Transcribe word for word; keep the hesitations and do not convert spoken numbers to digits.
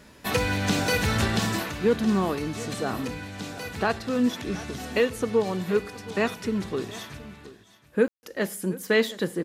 Guten Morgen zusammen. Das wünscht euch aus Elsenborn Högt Bertin Drösch. Högt ist den zweiten